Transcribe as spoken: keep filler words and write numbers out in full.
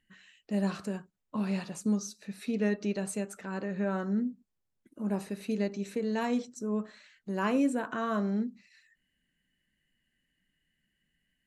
der dachte, oh ja, das muss für viele, die das jetzt gerade hören, oder für viele, die vielleicht so leise ahnen,